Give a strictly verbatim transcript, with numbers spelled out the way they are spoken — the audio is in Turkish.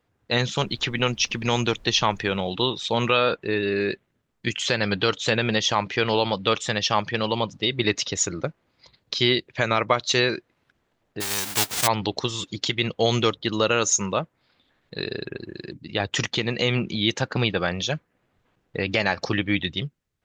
En son iki bin on üç iki bin on dörtte şampiyon oldu. Sonra e, üç sene mi dört sene mi ne şampiyon olamadı. Dört sene şampiyon olamadı diye bileti kesildi. Ki Fenerbahçe e, doksan dokuz iki bin on dört yılları arasında e, yani Türkiye'nin en iyi takımıydı bence. E, genel kulübüydü diyeyim.